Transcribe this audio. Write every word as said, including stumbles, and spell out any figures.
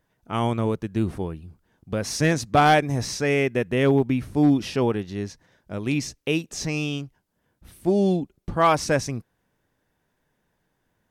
I don't know what to do for you. But since Biden has said that there will be food shortages, at least eighteen food processing